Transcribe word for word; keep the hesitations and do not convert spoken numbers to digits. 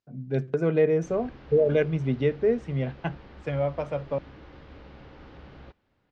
Después de oler eso, voy a oler mis billetes y mira, se me va a pasar todo.